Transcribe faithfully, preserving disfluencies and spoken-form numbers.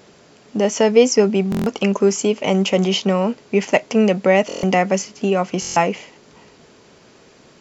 the service will be both inclusive and traditional reflecting the breadth and diversity of his life